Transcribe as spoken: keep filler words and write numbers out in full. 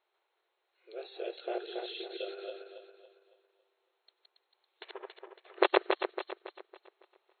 Was für ein tragisches Schicksal.